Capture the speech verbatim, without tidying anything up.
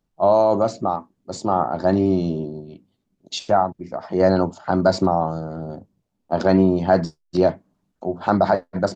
اه بسمع بسمع اغاني شعبي في احيانا، وفي احيان بسمع آه، اغاني هاديه، وفي احيان بحب